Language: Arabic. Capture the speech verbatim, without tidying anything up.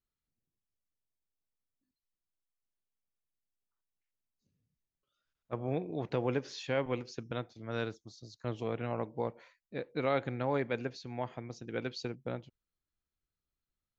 طب و... طب ولبس الشباب ولبس البنات في المدارس مثلا إذا كانوا صغيرين ولا كبار، ايه رأيك ان هو يبقى اللبس موحد، مثلا يبقى لبس البنات